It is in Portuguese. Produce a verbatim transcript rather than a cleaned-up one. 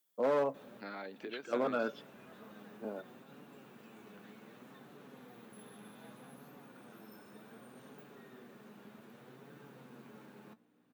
Ó, ah, interessante. Ficava nessa. É.